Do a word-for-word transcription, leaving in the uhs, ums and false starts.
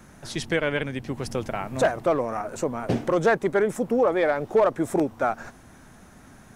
Si spera averne di più quest'altro anno. Certo, allora, insomma, progetti per il futuro, avere ancora più frutta